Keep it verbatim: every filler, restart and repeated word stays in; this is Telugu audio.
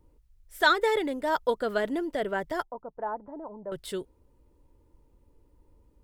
సాధారణంగా ఒక వర్ణం తర్వాత ఒక ప్రార్థన ఉండొచ్చు.